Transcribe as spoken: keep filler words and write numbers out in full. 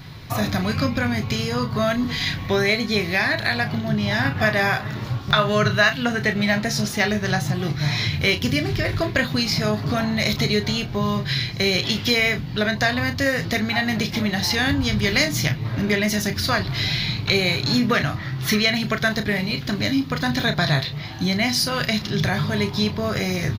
Está muy comprometido con poder llegar a la comunidad para abordar los determinantes sociales de la salud, eh, que tienen que ver con prejuicios, con estereotipos eh, y que lamentablemente terminan en discriminación y en violencia, en violencia sexual. Eh, y bueno, si bien es importante prevenir, también es importante reparar. Y en eso es el trabajo del equipo. Eh,